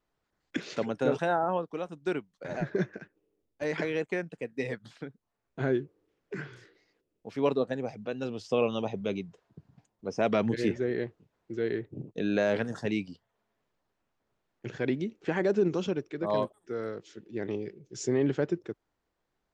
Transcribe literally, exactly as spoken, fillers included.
طب ما انت لا. الخناقه على القهوه كلها تتضرب، اي حاجه غير كده انت كداب. ايوه. وفي برضه اغاني بحبها الناس بتستغرب ان انا بحبها جدا، بس انا بموت ايه فيها. زي ايه زي ايه الاغاني الخليجي. الخليجي في حاجات انتشرت كده اه كانت آه، في يعني السنين اللي فاتت كانت